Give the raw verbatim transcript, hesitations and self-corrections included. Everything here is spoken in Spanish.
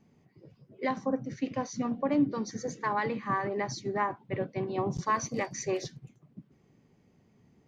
La fortificación por entonces estaba alejada de la ciudad, pero tenía un fácil acceso.